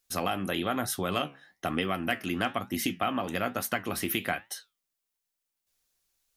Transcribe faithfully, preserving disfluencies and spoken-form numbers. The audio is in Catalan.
Zelanda i Veneçuela també van declinar participar malgrat estar classificats.